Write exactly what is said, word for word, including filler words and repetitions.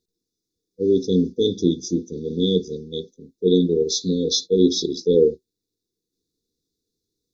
Everything vintage you can imagine they can put into a small space is there.